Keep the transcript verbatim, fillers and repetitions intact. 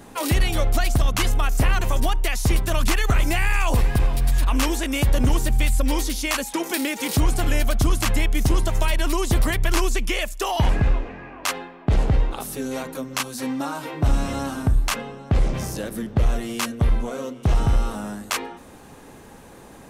It ain't your place, all this my town. If I want that shit, then I'll get it right now. I'm losing it, the noose it fits, some losing shit, a stupid myth. You choose to live or choose to dip, you choose to fight or lose your grip and lose a gift. Oh, I feel like I'm losing my mind. Is everybody in the world blind?